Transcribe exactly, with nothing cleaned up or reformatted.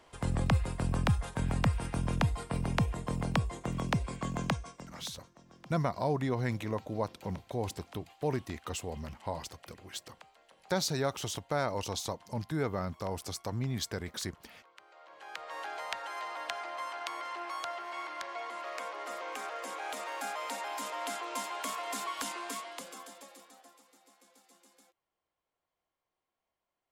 Nämä audiohenkilökuvat on koostettu Politiikka Suomen haastatteluista. Tässä jaksossa pääosassa on työväen taustasta ministeriksi